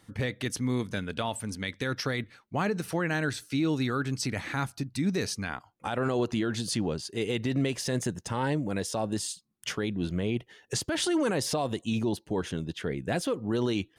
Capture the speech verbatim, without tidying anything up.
pick gets moved, then the Dolphins make their trade. Why did the 49ers feel the urgency to have to do this now? I don't know what the urgency was. It, it didn't make sense at the time when I saw this trade was made, especially when I saw the Eagles portion of the trade. That's what really